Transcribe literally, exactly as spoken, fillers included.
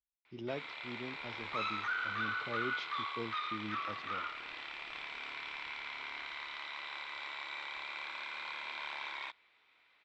He liked reading as a hobby and he encouraged people to read as well.